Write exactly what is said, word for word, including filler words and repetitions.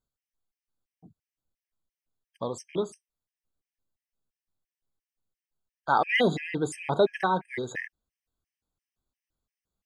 خلاص خلص. آه، ماشي بس هتطلع كويسة.